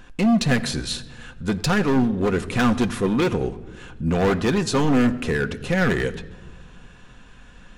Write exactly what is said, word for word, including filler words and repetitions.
In Texas, the title would have counted for little, nor did its owner care to carry it.